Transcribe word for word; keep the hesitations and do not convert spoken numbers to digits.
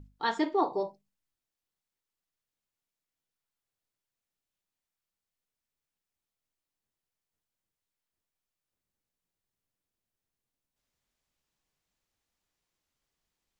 ¿Hace poco?